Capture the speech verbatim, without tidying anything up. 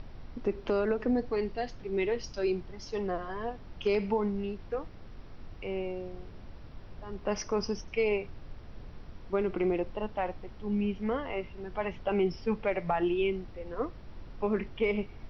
De todo lo que me cuentas, primero estoy impresionada, qué bonito, eh, tantas cosas que, bueno, primero tratarte tú misma, eso me parece también súper valiente, ¿no? Porque